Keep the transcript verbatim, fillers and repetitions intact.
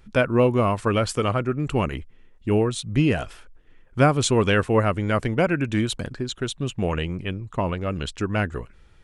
that Rogar for less than one hundred twenty. Yours, B F Vavasor, therefore, having nothing better to do, spent his Christmas morning in calling on Mister Magruin.